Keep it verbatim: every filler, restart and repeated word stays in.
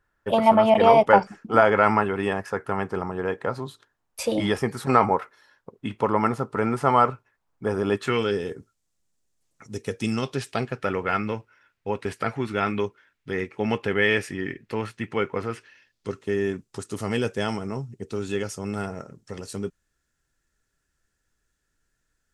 Hay En la personas que mayoría no, de pero casos, ¿no? la gran mayoría, exactamente la mayoría de casos, y Sí, ya sientes un amor. Y por lo menos aprendes a amar desde el hecho de, de que a ti no te están catalogando o te están juzgando de cómo te ves y todo ese tipo de cosas, porque pues tu familia te ama, ¿no? Entonces llegas a una relación de